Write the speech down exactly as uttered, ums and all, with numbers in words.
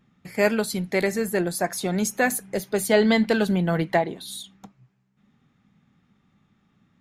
proteger los intereses de los accionistas, especialmente los minoritarios.